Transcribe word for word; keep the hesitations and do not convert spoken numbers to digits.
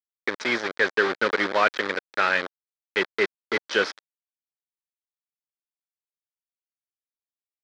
season because there was nobody watching at the time. It it it just